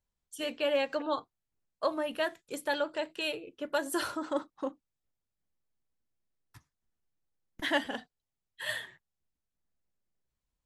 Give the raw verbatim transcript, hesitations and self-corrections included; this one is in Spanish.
Se quería como, oh my God, está loca, ¿qué, qué pasó?